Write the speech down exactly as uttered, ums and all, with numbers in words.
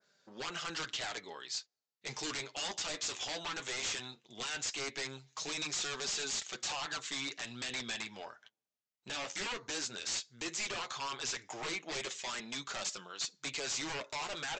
one hundred categories, including all types of home renovation, landscaping, cleaning services, photography, and many, many more. Now, if you're a business, Bidsy dot com is a great way to find new customers because you are automatically